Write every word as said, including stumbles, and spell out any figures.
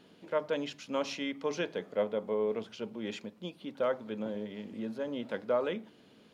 prawda, niż przynosi pożytek, prawda, bo rozgrzebuje śmietniki, tak, jedzenie i tak dalej.